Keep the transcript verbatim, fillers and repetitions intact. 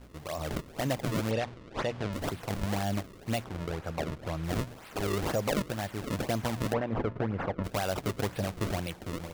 Ennek ellenére Teknológiai nekünk volt a Balaton, és a Balaton átvétünk szempontjából nem is a könnyű szakunk választott, hogy tizennégy kilométer.